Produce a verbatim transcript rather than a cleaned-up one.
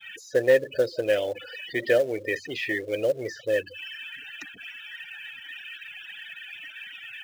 Senedd personnel who dealt with this issue were not misled.